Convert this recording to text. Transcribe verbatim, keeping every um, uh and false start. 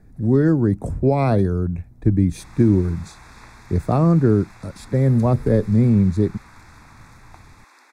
We're required to be stewards. If I understand what that means, it